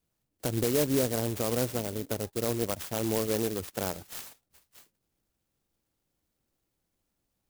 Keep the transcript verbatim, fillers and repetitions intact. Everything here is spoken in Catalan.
També hi havia grans obres de la literatura universal molt ben il·lustrades.